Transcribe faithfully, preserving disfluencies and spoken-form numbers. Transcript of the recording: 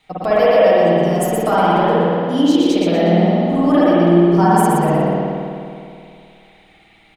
ಪಡೆಗಳಿಂದ ಸಿಪಾಯಿಗಳು ಈ ಶಿಕ್ಷೆಗಳನ್ನು ಕ್ರೂರವೆಂದು ಭಾವಿಸಿದರು.